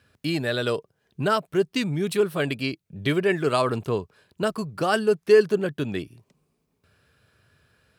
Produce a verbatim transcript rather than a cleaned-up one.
ఈ నెలలో నా ప్రతి మ్యూచువల్ ఫండ్కి డివిడెండ్లు రావడంతో నాకు గాల్లో తేలుతున్నట్టుంది.